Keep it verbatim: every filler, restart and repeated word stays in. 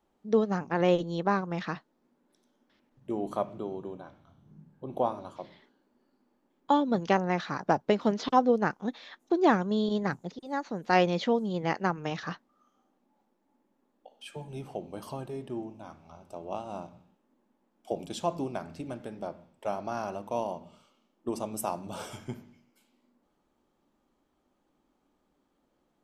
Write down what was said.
ดูหนังอะไรอย่างงี้บ้างไหมคะดูครับดูดูหนังคุณกวางล่ะครับอ้อเหมือนกันเลยค่ะแบบเป็นคนชอบดูหนังคุณอย่างมีหนังที่น่าสนใจในช่วงนี้แนะนำไหมคะช่วงนี้ผมไม่ค่อยได้ดูหนังอะแต่ว่าผมจะชอบดูหนังที่มันเป็นแบบดราม่าแล้วก็ดูซ้ำ